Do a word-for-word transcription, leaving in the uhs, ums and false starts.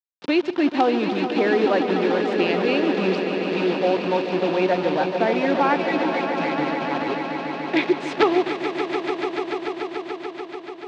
basically telling you, do you carry, like, when you're standing, do you, do you hold most of the weight on your left side of your body or the right side of your body? So